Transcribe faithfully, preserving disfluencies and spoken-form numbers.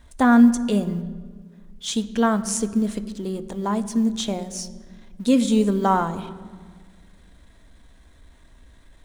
Stand in. She glanced significantly at the lights and the chairs. Gives you the lie.